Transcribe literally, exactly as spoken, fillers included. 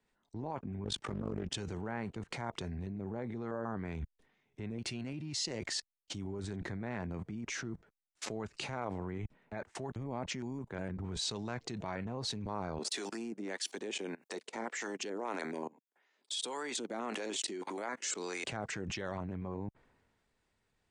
Lawton was promoted to the rank of captain in the regular army. In eighteen eighty-six, he was in command of B Troop, fourth Cavalry, at Fort Huachuca and was selected by Nelson Miles to lead the expedition that captured Geronimo. Stories abound as to who actually captured Geronimo.